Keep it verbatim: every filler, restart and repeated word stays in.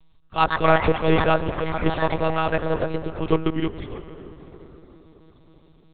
কাজ করার সরকারি কাজ প্রচন্ড বিরক্তি।